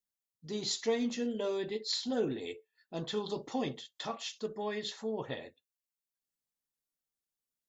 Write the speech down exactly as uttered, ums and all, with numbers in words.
The stranger lowered it slowly until the point touched the boy's forehead.